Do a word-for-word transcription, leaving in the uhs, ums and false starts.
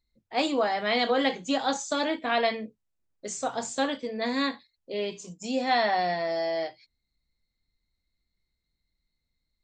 ايوه، ما انا بقول لك دي اثرت على، الص- اثرت انها آه، تديها.